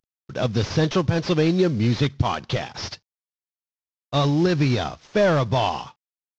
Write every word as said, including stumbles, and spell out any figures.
of the Central Pennsylvania Music Podcast. Olivia Faribaugh.